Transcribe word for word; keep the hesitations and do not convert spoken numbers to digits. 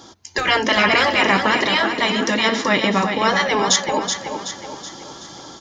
Durante la Gran Guerra Patria, la editorial fue evacuada de Moscú.